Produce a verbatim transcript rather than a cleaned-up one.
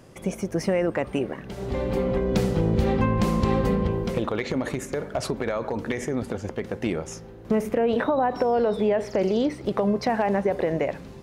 esta institución educativa. El Colegio Magíster ha superado con creces nuestras expectativas. Nuestro hijo va todos los días feliz y con muchas ganas de aprender.